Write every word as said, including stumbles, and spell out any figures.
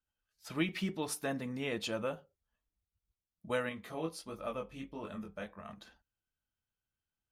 Three people standing near each other, wearing coats with other people in the background.